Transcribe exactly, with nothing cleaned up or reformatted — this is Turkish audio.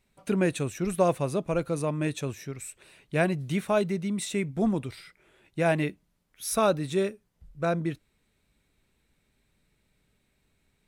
arttırmaya çalışıyoruz. Daha fazla para kazanmaya çalışıyoruz. Yani DeFi dediğimiz şey bu mudur? Yani sadece ben bir